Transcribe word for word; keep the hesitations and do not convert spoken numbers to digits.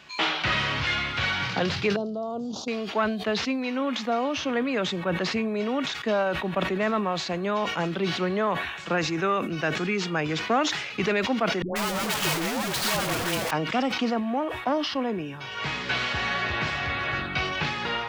Ens queden, doncs, cinquanta-cinc minuts d'O Sole Mio, cinquanta-cinc minuts que compartirem amb el senyor Enric Trunyó, regidor de Turisme i Esports, i també compartirem encara queda molt O Sole Mio.